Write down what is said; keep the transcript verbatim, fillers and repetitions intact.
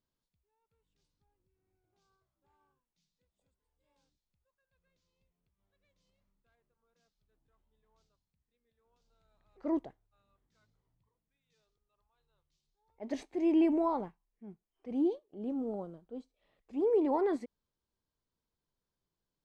Я бы сейчас поел. Да, да. Ты что съешь? Ну-ка нагони, нагони. Да, это мой рэп до трех миллионов. Три миллиона. А, круто. А, как крутые, нормально. Это ж три лимона. Три лимона. То есть три миллиона за...